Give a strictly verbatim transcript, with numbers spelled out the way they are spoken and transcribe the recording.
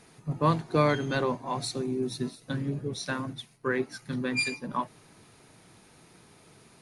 Avant-garde metal also uses unusual sounds, breaks conventions and often.